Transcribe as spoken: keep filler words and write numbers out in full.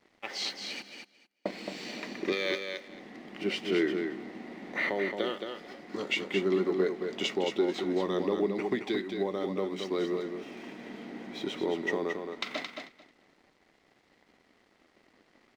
there, just to hold that. That should give a little bit, just while I do this with one hand. I wouldn't normally do it with one hand, obviously, but it's just what I'm trying to